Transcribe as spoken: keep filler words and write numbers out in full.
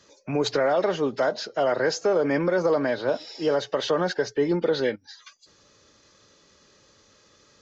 Mostrarà els resultats a la resta de membres de la mesa i a les persones que estiguin presents.